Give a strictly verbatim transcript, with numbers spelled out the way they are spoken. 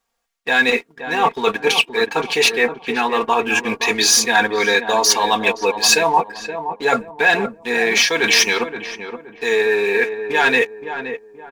Yani ne yapılabilir? E, tabii keşke binalar daha düzgün, temiz, yani böyle daha sağlam yapılabilse ama ya ben e, şöyle düşünüyorum. E, yani